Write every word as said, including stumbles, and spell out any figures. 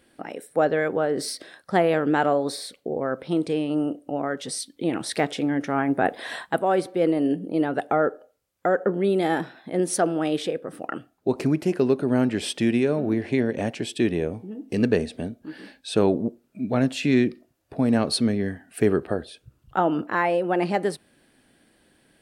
life, whether it was clay or metals or painting or just, you know, sketching or drawing. But I've always been in, you know, the art art arena in some way, shape, or form. Well, can we take a look around your studio? We're here at your studio mm-hmm. in the basement. Mm-hmm. So why don't you point out some of your favorite parts? Um, I when I had this